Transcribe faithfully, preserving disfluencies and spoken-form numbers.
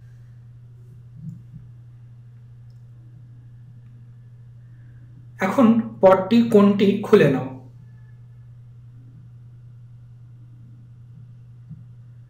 এখন পদটি কোনটি খুলে নাও।